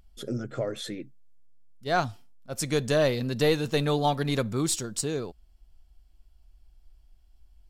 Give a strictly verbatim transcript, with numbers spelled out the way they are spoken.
in the car seat. Yeah, that's a good day. And the day that they no longer need a booster, too.